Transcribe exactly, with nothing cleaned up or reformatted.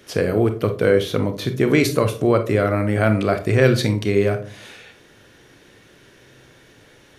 se uittotöissä, mutta sitten jo viisitoistavuotiaana niin hän lähti Helsinkiin ja